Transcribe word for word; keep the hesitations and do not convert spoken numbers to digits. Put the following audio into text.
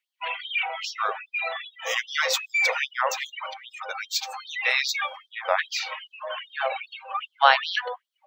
Hey, you guys will be doing out with me for the next forty days, right? Why not?